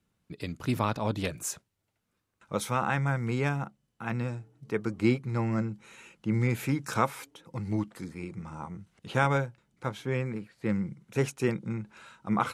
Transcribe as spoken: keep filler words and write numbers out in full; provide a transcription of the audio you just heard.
in Privataudienz. Es war einmal mehr eine der Begegnungen, die mir viel Kraft und Mut gegeben haben. Ich habe Papst Benedikt dem sechzehnten am